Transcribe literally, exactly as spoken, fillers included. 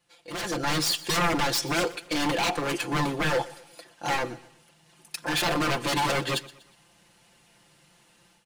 It has a nice feel, nice look, and it operates really well. Um, I shot a little video just